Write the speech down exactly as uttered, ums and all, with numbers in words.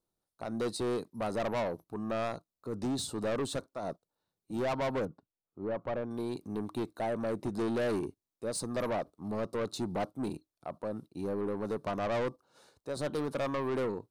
कांद्याचे बाजारभाव पुन्हा कधी सुधारू शकतात याबाबत व्यापाऱ्यांनी नेमकी काय माहिती दिली आहे त्या संदर्भात महत्त्वाची बातमी आपण या व्हिडिओमध्ये पाहणार आहोत। त्यासाठी मित्रांनो व्हिडिओ